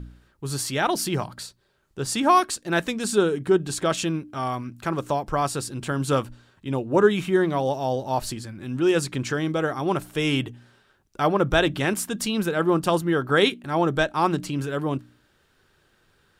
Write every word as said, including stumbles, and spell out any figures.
was the Seattle Seahawks. The Seahawks, and I think this is a good discussion, um, kind of a thought process in terms of, you know, what are you hearing all, all offseason? And really as a contrarian bettor, I want to fade. I want to bet against the teams that everyone tells me are great, and I want to bet on the teams that everyone